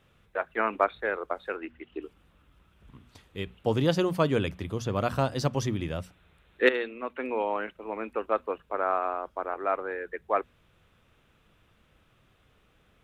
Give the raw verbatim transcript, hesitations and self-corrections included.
va a ser va a ser difícil. Eh, ¿Podría ser un fallo eléctrico? ¿Se baraja esa posibilidad? Eh, no tengo en estos momentos datos para, para hablar de, de cuál